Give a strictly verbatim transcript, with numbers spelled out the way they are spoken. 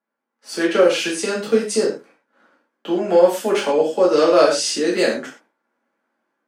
随着时间推进，毒魔复仇获得了邪典